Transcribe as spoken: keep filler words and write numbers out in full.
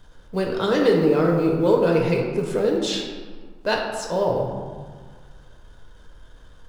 When I'm in the army, won't I hate the French? That's all.